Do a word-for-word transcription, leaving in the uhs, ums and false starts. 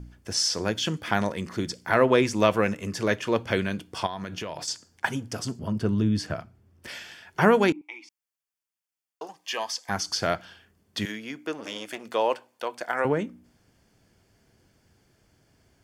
The selection panel includes Arroway's lover and intellectual opponent, Palmer Joss, and he doesn't want to lose her. Arroway Joss asks her, "Do you believe in God, Doctor Arroway?"